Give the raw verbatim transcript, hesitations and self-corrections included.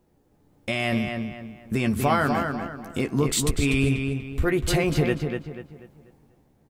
And the environment, it looks to be pretty tainted.